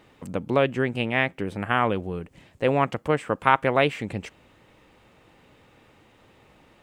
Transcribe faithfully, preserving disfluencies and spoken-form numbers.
of the blood-drinking actors in Hollywood. They want to push for population control.